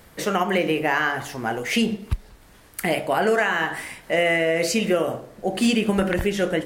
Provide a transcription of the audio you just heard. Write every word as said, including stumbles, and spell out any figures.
Questo nome le lega insomma allo sci. Ecco, allora eh, Silvio, o Chiri come preferisco che